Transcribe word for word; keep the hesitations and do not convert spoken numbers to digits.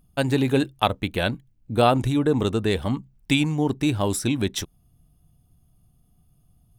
അഞ്ജലികൾ അർപ്പിക്കാൻ ഗാന്ധിയുടെ മൃതദേഹം തീൻമൂർത്തി ഹൗസിൽ വെച്ചു.